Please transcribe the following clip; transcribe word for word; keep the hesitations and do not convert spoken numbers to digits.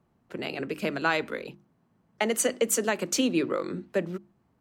and it became a library. And it's a, it's a, like a T V room, but